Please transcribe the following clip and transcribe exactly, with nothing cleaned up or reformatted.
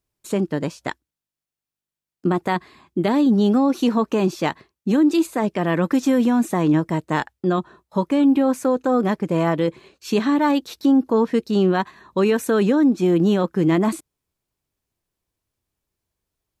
セントでした。また、だいに号被保険者よんじゅっさいからろくじゅうよんさいの方の保険料相当額である支払基金交付金はおよそよんじゅうにおくななせん